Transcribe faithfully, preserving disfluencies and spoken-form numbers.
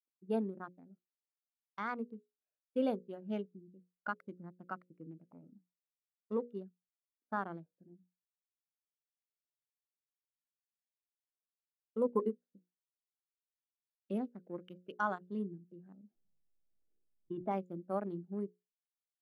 Jenny Ratela. Äänitys Silentio Helsinki kaksituhattakaksikymmentäkolme. Lukija Saara Lehtonen. Luku yksi. Elsa kurkisti alas linnan pihalle. Itäisen tornin huippu